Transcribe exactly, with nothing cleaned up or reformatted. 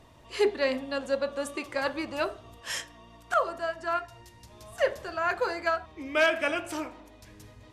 इब्राहिम नाल जबरदस्ती कर भी दियो तो ओदा अंजाम सिर्फ तलाक होएगा। मैं गलत था,